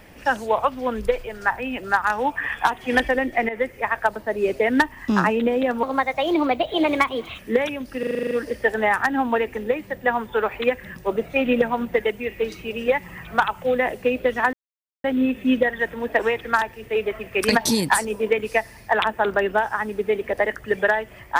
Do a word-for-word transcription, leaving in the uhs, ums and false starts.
فهو عضو دائم معي معه. أعطي مثلا أنا ذات إعاقة بصرية تامة، عيناي مغمضتين هما دائما معي، لا يمكن الاستغناء عنهم، ولكن ليست لهم صلاحية، وبالتالي لهم تدابير تيسيرية معقولة كي تجعل في درجة مساواة معك سيدتي الكريمة. أكيد. أعني بذلك العصا البيضاء، أعني بذلك طريقة البراي.